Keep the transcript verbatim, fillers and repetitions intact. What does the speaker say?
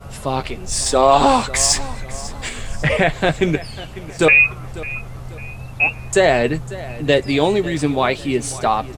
fucking sucks. And so said that the only reason why he has stopped